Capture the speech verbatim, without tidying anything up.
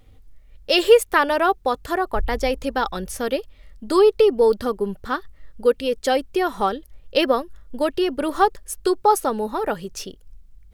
ଏହି ସ୍ଥାନର ପଥର କଟାଯାଇଥିବା ଅଂଶରେ ଦୁଇଟି ବୌଦ୍ଧ ଗୁମ୍ଫା, ଗୋଟିଏ ଚୈତ୍ୟ ହଲ୍ ଏବଂ ଗୋଟିଏ ବୃହତ୍ ସ୍ତୂପ ସମୂହ ରହିଛି ।